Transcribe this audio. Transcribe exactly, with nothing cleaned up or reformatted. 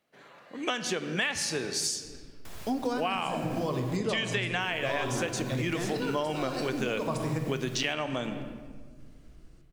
A bunch of messes. Wow. Tuesday night I had such a beautiful moment with a with a gentleman